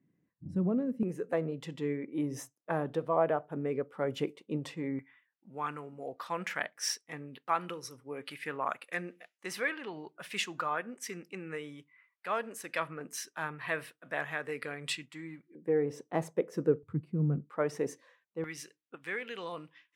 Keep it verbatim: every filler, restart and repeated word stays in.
So one of the things that they need to do is uh, divide up a mega project into one or more contracts and bundles of work, if you like. And there's very little official guidance in, in the guidance that governments um, have about how they're going to do various aspects of the procurement process. There is very little on